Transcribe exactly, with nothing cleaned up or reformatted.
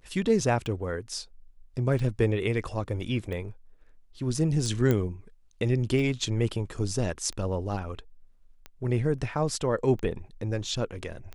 A few days afterwards, it might have been at eight o'clock in the evening, he was in his room and engaged in making Cosette spell aloud, when he heard the house door open and then shut again.